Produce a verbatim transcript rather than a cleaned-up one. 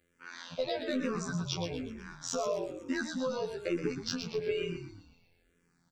And everything is just a change. So this was a big treat for me.